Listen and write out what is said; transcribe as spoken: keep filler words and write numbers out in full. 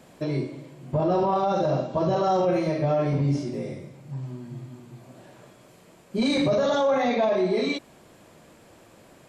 ಬಲವಾದ ಬದಲಾವಣೆಯ ಗಾಳಿ ಬೀಸಿದೆ. ಈ ಬದಲಾವಣೆಯ ಗಾಳಿ ಎಲ್ಲಿ